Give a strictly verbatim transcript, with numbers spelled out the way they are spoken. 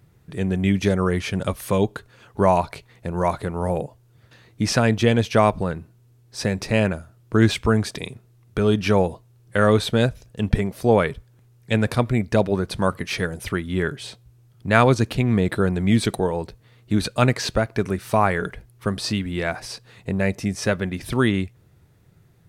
in the new generation of folk, rock, and rock and roll. He signed Janis Joplin, Santana, Bruce Springsteen, Billy Joel, Aerosmith, and Pink Floyd, and the company doubled its market share in three years. Now as a kingmaker in the music world, he was unexpectedly fired from C B S in nineteen seventy-three